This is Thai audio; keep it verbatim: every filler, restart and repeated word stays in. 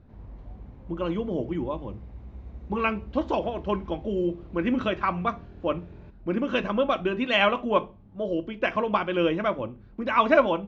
มึงกำลังยุ่งโมโหกูอยู่วะฝนมึงกำลังทดสอบความอดทนของกูเหมือนที่มึงเคยทำปะฝนเหมือนที่มึงเคยทำเมื่อแบบเดือนที่แล้วแล้วกูแบบโมโหปิ๊กแตกเข้าโรงพยาบาลไปเลยใช่ไหมฝนมึงจะเอาใช่ไหมฝน